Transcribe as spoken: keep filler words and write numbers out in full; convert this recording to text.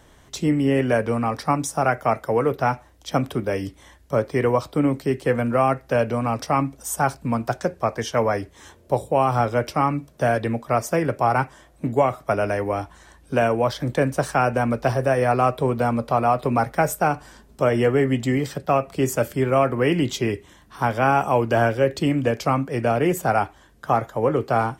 ټیم یې له ډونالد ټرمپ سره کار کولو ته چمتو دی. په تیر وختونو کې کیوین راد د ډونالد ټرمپ سخت منتقد پاتې شوی. په خو هغه ټرمپ د دیموکراسي لپاره ګواښ بللی و. له واشنگټن څخه د متحده ایالاتو د مطالعاتو مرکز ته په یو ویډیویي خطاب کې سفیر راد ویلي چې هغه او د هغه ټیم د ټرمپ ادارې سره کار کولو ته